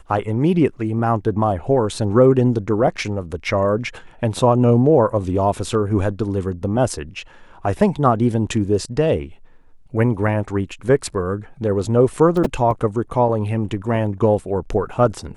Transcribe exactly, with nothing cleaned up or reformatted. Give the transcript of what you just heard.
I immediately mounted my horse and rode in the direction of the charge, and saw no more of the officer who had delivered the message, I think not even to this day. When Grant reached Vicksburg, there was no further talk of recalling him to Grand Gulf or Port Hudson.